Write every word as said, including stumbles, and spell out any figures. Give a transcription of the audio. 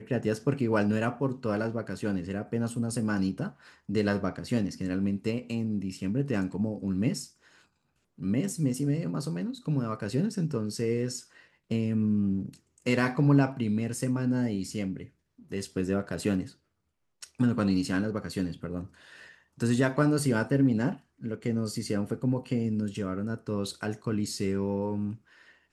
recreativas porque igual no era por todas las vacaciones, era apenas una semanita de las vacaciones. Generalmente en diciembre te dan como un mes, mes, mes y medio más o menos, como de vacaciones. Entonces, em, era como la primer semana de diciembre, después de vacaciones. Bueno, cuando iniciaban las vacaciones, perdón. Entonces ya cuando se iba a terminar, lo que nos hicieron fue como que nos llevaron a todos al Coliseo